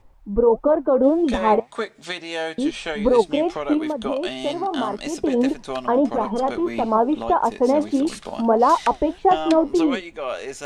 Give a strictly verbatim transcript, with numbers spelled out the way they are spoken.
broker कडून भाडे quick video to show you this new product we've got in. Um, it's a bit different to our normal products, but we liked it, so we thought we'd buy it. Um, so what you got is